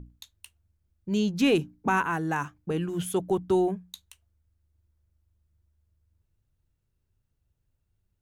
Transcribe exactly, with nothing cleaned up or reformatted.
Niger pa ààlà pẹ̀lú Sokoto.